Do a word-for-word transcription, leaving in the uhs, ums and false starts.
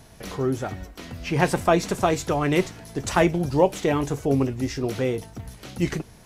a cruiser. She has a face-to-face dinette. The table drops down to form an additional bed. You can